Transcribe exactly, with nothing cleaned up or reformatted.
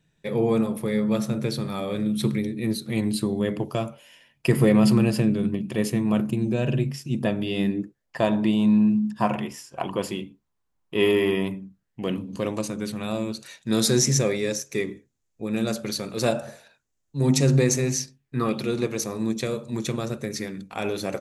o bueno, fue bastante sonado en su, pri- en, su en su época, que fue más o menos en el dos mil trece, Martin Garrix y también Calvin Harris, algo así. Eh, bueno, fueron bastante sonados. No sé si sabías que una de las personas, o sea, muchas veces nosotros le prestamos mucha, mucha más atención a los artistas